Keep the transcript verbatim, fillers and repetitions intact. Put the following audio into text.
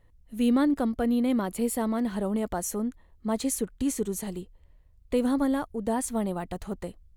विमान कंपनीने माझे सामान हरवण्यापासून माझी सुट्टी सुरू झाली तेव्हा मला उदासवाणे वाटत होते.